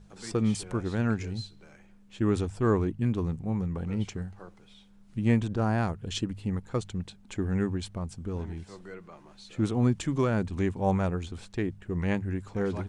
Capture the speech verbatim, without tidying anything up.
a sudden spurt of energy, she was a thoroughly indolent woman by nature, began to die out as she became accustomed to her new responsibilities. She was only too glad to leave all matters of state to a man who declared that